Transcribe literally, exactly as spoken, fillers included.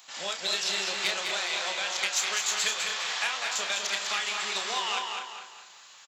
Point position, will get away. Ovechkin sprints to it. Alex Ovechkin fighting through the wall.